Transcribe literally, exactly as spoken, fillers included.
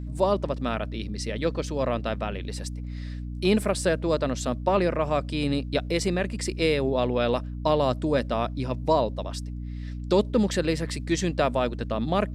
valtavat määrät ihmisiä, joko suoraan tai välillisesti. Infrassa ja tuotannossa on paljon rahaa kiinni ja esimerkiksi E U-alueella alaa tuetaan ihan valtavasti. Tottumuksen lisäksi kysyntään vaikutetaan markkinoilla,